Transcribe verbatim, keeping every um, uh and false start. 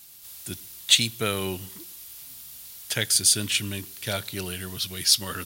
the cheapo Texas Instrument calculator was way smarter